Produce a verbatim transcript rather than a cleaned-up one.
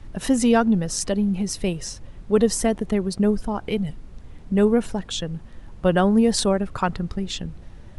A physiognomist studying his face would have said that there was no thought in it, no reflection, but only a sort of contemplation,